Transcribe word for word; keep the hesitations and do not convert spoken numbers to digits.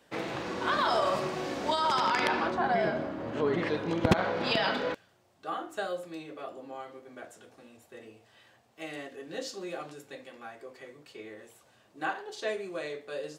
Oh, well, are y'all gonna try to... Oh, he just moved out? Yeah. Dawn tells me about Lamar moving back to the Queen City. And initially, I'm just thinking like, okay, who cares? Not in a shady way, but it's